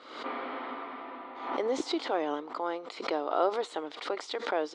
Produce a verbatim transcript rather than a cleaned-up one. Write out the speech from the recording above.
In this tutorial, I'm going to go over some of Twigster Pro's